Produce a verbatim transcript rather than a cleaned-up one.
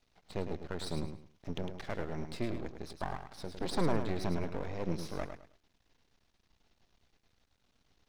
to the person and don't cut her in two with this box. So first I'm going to do is I'm going to go ahead and select